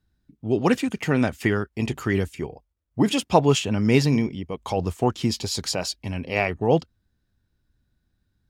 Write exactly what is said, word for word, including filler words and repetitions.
Well, what if you could turn that fear into creative fuel? We've just published an amazing new ebook called The Four Keys to Success in an A I World.